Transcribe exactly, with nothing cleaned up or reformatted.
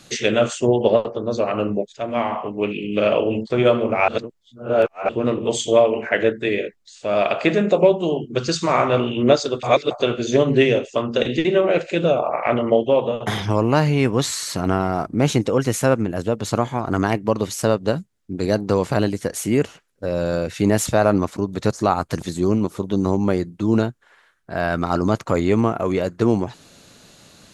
لنفسه بغض النظر عن المجتمع وال- والقيم والعادات وتكوين الأسرة والحاجات ديت. فأكيد أنت برضو بتسمع عن الناس اللي بتعرض التلفزيون ديت، فأنت اديني رأيك كده عن الموضوع ده. والله بص، انا ماشي، انت قلت السبب من الاسباب، بصراحه انا معاك برضو في السبب ده. بجد هو فعلا ليه تاثير. آه، في ناس فعلا المفروض بتطلع على التلفزيون، المفروض ان هم يدونا آه، معلومات قيمه او يقدموا